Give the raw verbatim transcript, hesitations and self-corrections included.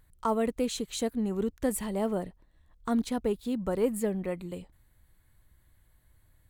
आवडते शिक्षक निवृत्त झाल्यावर आमच्यापैकी बरेच जण रडले.